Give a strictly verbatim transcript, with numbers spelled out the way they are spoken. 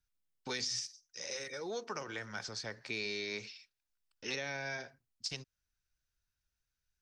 Pues eh, hubo problemas, o sea que era,